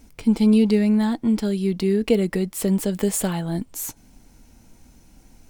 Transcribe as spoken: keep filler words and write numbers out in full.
Continue doing that until you do get a good sense of the silence.